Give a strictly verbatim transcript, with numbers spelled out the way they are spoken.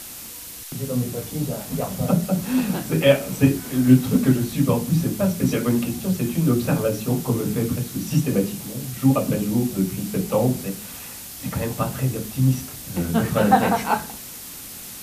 C'est dans mes papiers, il n'y a rien. Le truc que je supporte plus, c'est pas spécialement une question, c'est une observation qu'on me fait presque systématiquement, jour après jour, depuis septembre. C'est quand même pas très optimiste, euh, de fin de texte.